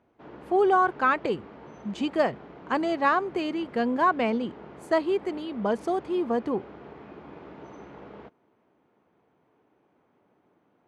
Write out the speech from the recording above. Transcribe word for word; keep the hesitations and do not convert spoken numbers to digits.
ફૂલ ઔર કાંટે, જીગર અને રામ તેરી ગંગા મૈલી સહિતની બસોથી વધુ